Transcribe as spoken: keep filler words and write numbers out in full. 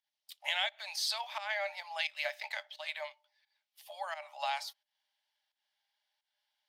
And I've been so high on him lately. I think I've played him four out of the last